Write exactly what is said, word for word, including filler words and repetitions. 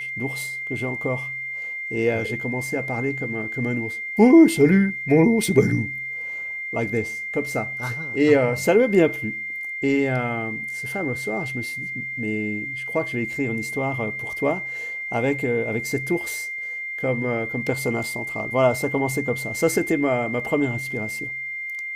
d'ours que j'ai encore. Et euh, j'ai commencé à parler comme un, comme un ours. Oh, salut, mon nom c'est Balou. Like this, comme ça. Ah, et euh, ça lui a bien plu. Et euh, ce fameux soir, je me suis dit, mais je crois que je vais écrire une histoire pour toi avec, euh, avec cet ours comme, euh, comme personnage central. Voilà, ça a commencé comme ça. Ça, c'était ma, ma première inspiration.